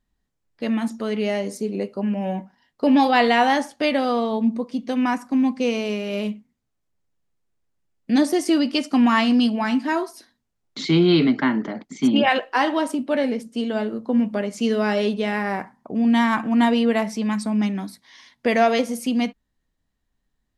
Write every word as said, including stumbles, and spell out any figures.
¿Qué más podría decirle? Como, como baladas, pero un poquito más como que, no sé si ubiques como a Amy Winehouse. Sí, me encanta, Sí, sí. al- algo así por el estilo, algo como parecido a ella, una, una vibra así más o menos. Pero a veces sí me